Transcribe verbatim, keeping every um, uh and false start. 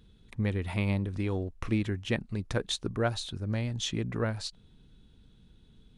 The committed hand of the old pleader gently touched the breast of the man she addressed.